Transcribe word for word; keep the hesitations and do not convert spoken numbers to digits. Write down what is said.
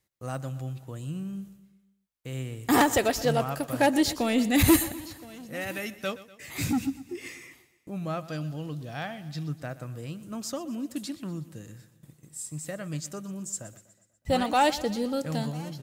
lá da Um Coin. É, ah, você gosta de ir lá por causa dos coins, né? É, né? Então. O mapa é um bom lugar de lutar também. Não sou muito de luta. Sinceramente, todo mundo sabe. Você Mas não gosta de luta? É um bom lugar.